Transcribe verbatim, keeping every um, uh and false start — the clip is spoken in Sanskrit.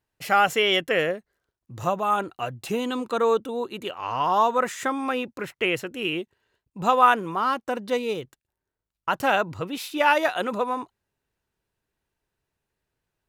शासे यत् भवान् अध्ययनं करोतु इति आवर्षं मयि पृष्टे सति भवान् मा तर्जयेत्, अथ भविष्याय अनुभवम्